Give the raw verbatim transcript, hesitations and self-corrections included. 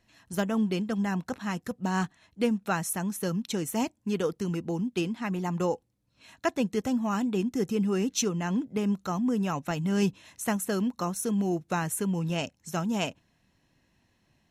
Gió đông đến đông nam cấp hai, cấp ba, đêm và sáng sớm trời rét, nhiệt độ từ mười bốn đến hai mươi lăm độ. Các tỉnh từ Thanh Hóa đến Thừa Thiên Huế chiều nắng, đêm có mưa nhỏ vài nơi, sáng sớm có sương mù và sương mù nhẹ, gió nhẹ.